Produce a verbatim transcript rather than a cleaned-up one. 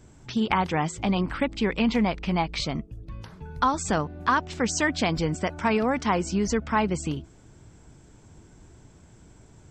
I P address and encrypt your internet connection. Also, opt for search engines that prioritize user privacy.